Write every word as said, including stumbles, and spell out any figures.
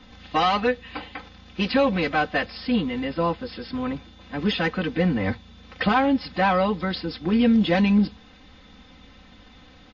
Father, he told me about that scene in his office this morning. I wish I could have been there. Clarence Darrow versus William Jennings